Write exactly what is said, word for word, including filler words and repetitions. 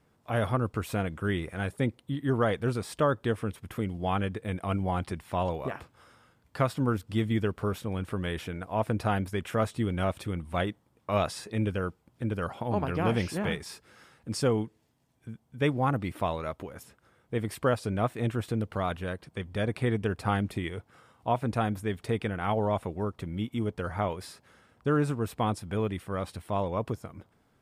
I one hundred percent agree. And I think you're right. There's a stark difference between wanted and unwanted follow-up. Yeah. Customers give you their personal information. Oftentimes, they trust you enough to invite us into their into their home, oh their gosh, living yeah. space. And so they want to be followed up with. They've expressed enough interest in the project. They've dedicated their time to you. Oftentimes, they've taken an hour off of work to meet you at their house. There is a responsibility for us to follow up with them.